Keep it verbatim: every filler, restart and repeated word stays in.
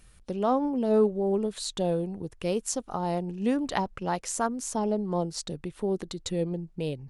The long, low wall of stone with gates of iron loomed up like some sullen monster before the determined men.